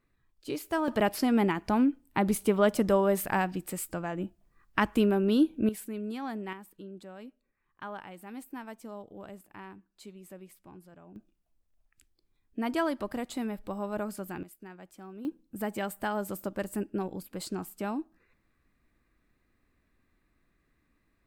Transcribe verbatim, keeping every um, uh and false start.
Tiež stále pracujeme na tom, aby ste v lete do ú es á vycestovali. A tým my, myslím nielen nás Enjoy, ale aj zamestnávateľov ú es á či vízových sponzorov. Naďalej pokračujeme v pohovoroch so zamestnávateľmi, zatiaľ stále so sto percent úspešnosťou.